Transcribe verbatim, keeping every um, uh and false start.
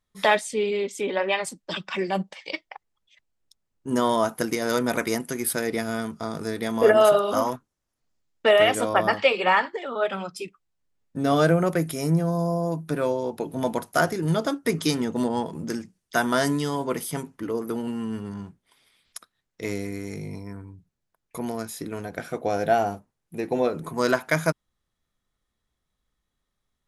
preguntar si, si le habían aceptado el parlante. No, hasta el día de hoy me arrepiento, quizá debería- ah, deberíamos haberlo Pero, aceptado, pero ¿eran esos pero parlantes grandes o eran unos chicos? no, era uno pequeño, pero po- como portátil, no tan pequeño, como del tamaño, por ejemplo, de un, eh, ¿cómo decirlo? Una caja cuadrada, de como, como de las cajas